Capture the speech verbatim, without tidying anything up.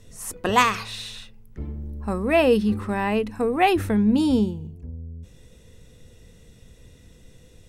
Splash! "Hooray!" he cried. "Hooray for me!"